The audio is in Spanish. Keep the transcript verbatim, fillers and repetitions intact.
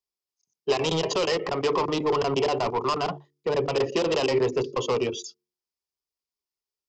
la Niña Chole cambió conmigo una mirada burlona que me pareció de alegres desposorios.